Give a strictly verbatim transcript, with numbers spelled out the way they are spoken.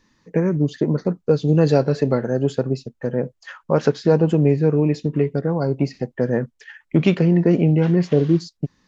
Sector है दूसरे, मतलब दस गुना ज्यादा से बढ़ रहा है जो सर्विस सेक्टर है। और सबसे ज्यादा जो मेजर रोल इसमें प्ले कर रहा है वो आईटी सेक्टर है, क्योंकि कहीं ना कहीं इंडिया में सर्विस